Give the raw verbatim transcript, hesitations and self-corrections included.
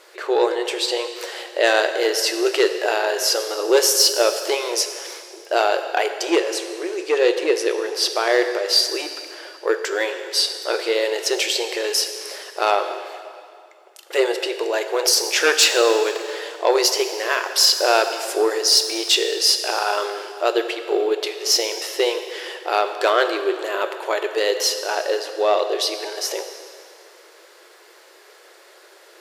cool and interesting uh, is to look at uh, some of the lists of things, uh, ideas, really good ideas that were inspired by sleep or dreams. Okay, and it's interesting because um, famous people like Winston Churchill would always take naps uh, before his speeches. Um, other people would do the same thing. Um, Gandhi would nap quite a bit uh, as well. There's even this thing